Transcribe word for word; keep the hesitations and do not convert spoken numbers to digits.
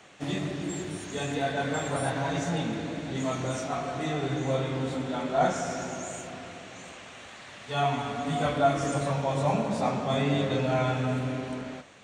yang diadakan pada hari Senin lima belas April dua ribu sembilan belas jam tiga belas sampai dengan